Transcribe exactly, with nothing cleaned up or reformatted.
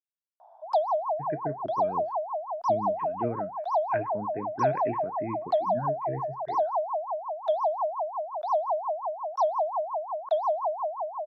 Estoy preocupados, y muchos lloran al contemplar el fatídico final que les espera.